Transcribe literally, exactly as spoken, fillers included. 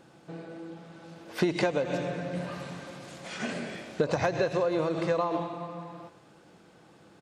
في كبد. نتحدث أيها الكرام